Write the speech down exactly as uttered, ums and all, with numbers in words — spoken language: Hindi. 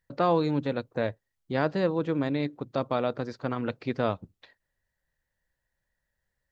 पता होगी मुझे लगता है। याद है वो जो मैंने एक कुत्ता पाला था जिसका नाम लक्की था।